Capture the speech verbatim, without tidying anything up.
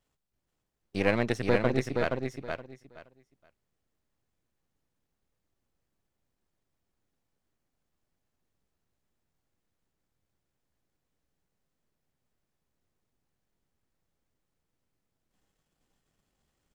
Y realmente se y puede realmente participar, participar, participar, participar.